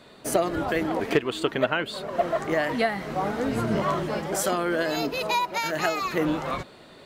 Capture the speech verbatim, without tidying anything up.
Saw them bring... The kid was stuck in the house? Yeah. Yeah. Saw um, her helping